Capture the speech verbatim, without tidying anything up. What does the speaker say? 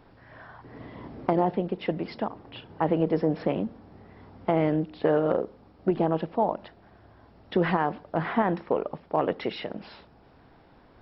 And I think it should be stopped. I think it is insane, and uh, we cannot afford to have a handful of politicians